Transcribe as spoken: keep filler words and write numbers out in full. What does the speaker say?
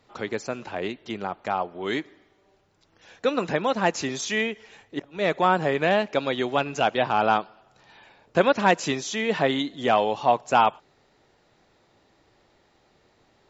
佢嘅身體，建立教會。咁同提摩太前書有咩關係呢？咁我要溫習一下啦。提摩太前書係由學習